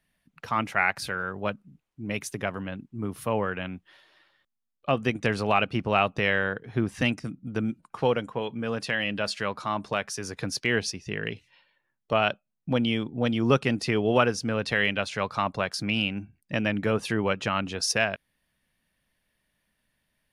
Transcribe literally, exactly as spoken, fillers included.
contracts or what makes the government move forward. And I think there's a lot of people out there who think the quote unquote military industrial complex is a conspiracy theory. But when you when you look into, well, what does military industrial complex mean? And then go through what John just said.